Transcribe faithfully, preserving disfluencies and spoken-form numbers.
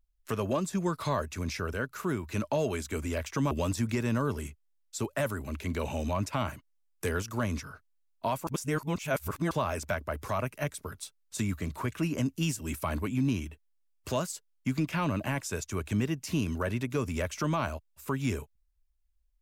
For the ones who work hard to ensure their crew can always go the extra mile, ones who get in early so everyone can go home on time. There's Grainger. Offer their supplies backed by product experts so you can quickly and easily find what you need. Plus, you can count on access to a committed team ready to go the extra mile for you.